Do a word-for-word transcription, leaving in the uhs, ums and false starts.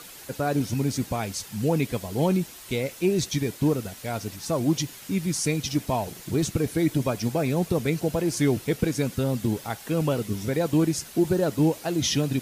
Secretários municipais Mônica Valoni, que é ex-diretora da Casa de Saúde, e Vicente de Paulo. O ex-prefeito Vadinho Baião também compareceu, representando a Câmara dos Vereadores, o vereador Alexandre